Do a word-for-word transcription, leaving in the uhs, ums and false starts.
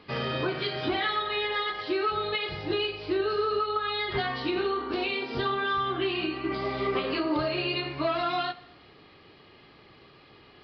Would you tell me that you miss me too, and that you've been so lonely, and you're waiting for